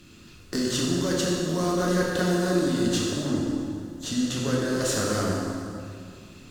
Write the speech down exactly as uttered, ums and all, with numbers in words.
Ekibuga ky'eggwanga lya Tanzania ekikulu kiyitibwa Dar es Salaam.